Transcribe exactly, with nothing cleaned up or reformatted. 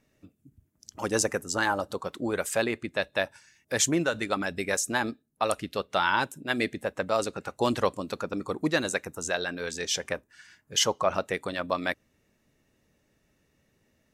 hogy ezeket az ajánlatokat újra felépítette, és mindaddig, ameddig ezt nem alakította át, nem építette be azokat a kontrollpontokat, amikor ugyanezeket az ellenőrzéseket sokkal hatékonyabban meg